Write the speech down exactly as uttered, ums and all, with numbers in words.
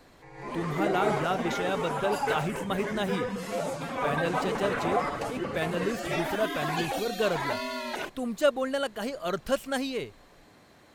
तुम्हाला या विषयाबद्दल काहीच माहीत नाही. पॅनलच्या चर्चेत एक पॅनलिस्ट दुसऱ्या पॅनलिस्टवर गरजला. तुमच्या बोलण्याला काही अर्थच नाहीये.